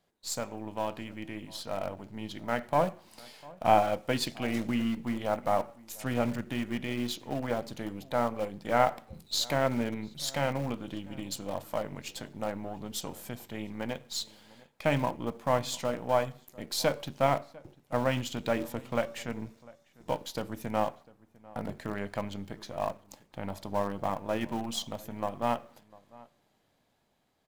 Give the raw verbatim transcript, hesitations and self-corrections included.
sell all of our D V Ds uh, with Music Magpie. Uh, basically, we, we had about three hundred D V Ds. All we had to do was download the app, scan them, scan all of the D V Ds with our phone, which took no more than sort of fifteen minutes. Came up with a price straight away, accepted that, arranged a date for collection, boxed everything up, and the courier comes and picks it up. Don't have to worry about labels, nothing like that.